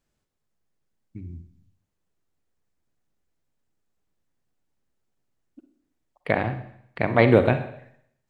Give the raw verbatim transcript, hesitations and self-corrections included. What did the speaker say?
Ừ. Cá cá bay được á?